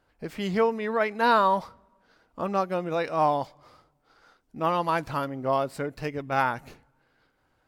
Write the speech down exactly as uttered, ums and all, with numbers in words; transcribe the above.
If he healed me right now, I'm not going to be like, oh, not on my timing, God, so take it back.